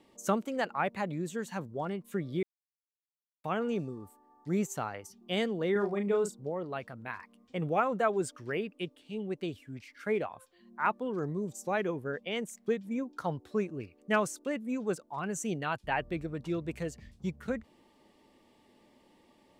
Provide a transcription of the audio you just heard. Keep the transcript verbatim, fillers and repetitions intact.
something that iPad users have wanted for years. Finally move, resize, and layer Windows more like a Mac. And while that was great, it came with a huge trade-off. Apple removed slide over and split view completely. Now, split view was honestly not that big of a deal because you could